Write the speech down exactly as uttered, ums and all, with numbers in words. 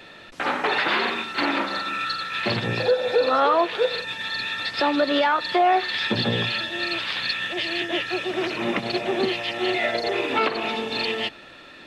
Hello? Somebody out there?